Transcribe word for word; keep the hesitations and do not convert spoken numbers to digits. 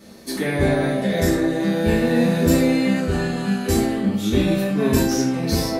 Sky, leaf broken.